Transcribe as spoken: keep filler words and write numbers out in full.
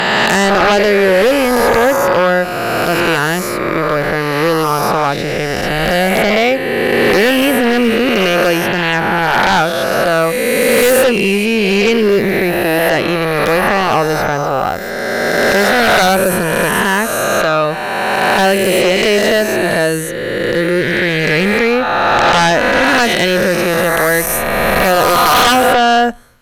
And whether you're really into sports or, let's be honest, your boyfriend really wants to watch your favorite team play on Sunday, you don't need some food to make while you spend half an hour on the couch. So here's some easy, vegan, gluten-free foods that even your boyfriend and all his friends will love. First, I'm going to start off with some quick snacks. So I like the Siete chips because they're gluten-free and grain-free. But pretty much any tortilla chip works. Fill it with salsa,